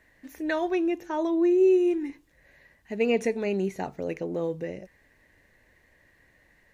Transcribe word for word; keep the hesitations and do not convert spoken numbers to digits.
It's snowing, it's Halloween. I think I took my niece out for like a little bit.